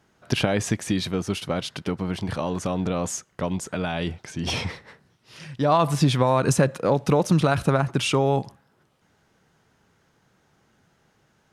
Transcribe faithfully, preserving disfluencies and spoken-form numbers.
der Scheisse war, weil sonst wärst du dort oben wahrscheinlich alles andere als ganz allein gewesen. Ja, das ist wahr. Es hat auch trotz dem schlechten Wetter schon